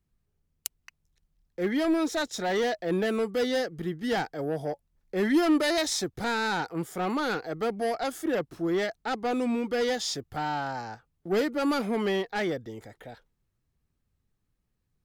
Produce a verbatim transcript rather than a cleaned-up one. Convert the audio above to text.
Ewiem nsakyerɛeɛ ɛnɛ no bɛyɛ biribi a ɛwɔ hɔ. Ewiem bɛyɛ hye paa, mframa a ɛbɛbɔ afiri apueɛ aba no mu bɛyɛ hye paa. Wei bɛma home ayɛ den kakra.